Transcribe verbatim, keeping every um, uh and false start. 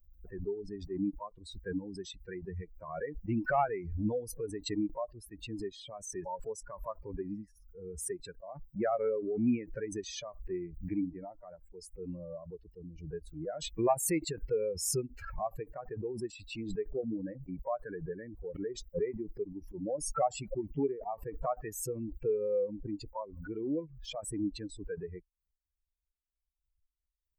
douăzeci de mii patru sute nouăzeci și trei de hectare, din care nouăsprezece mii patru sute cincizeci și șase au fost ca factor de risc uh, seceta, iar o mie treizeci și șapte grindina, care a fost în, abătută în județul Iași. La secetă sunt afectate douăzeci și cinci de comune, Ipatele de Len, Corlești, Rediu, Târgu Frumos. Ca și culturi afectate sunt uh, în principal grâul, șase mii cinci sute de hectare.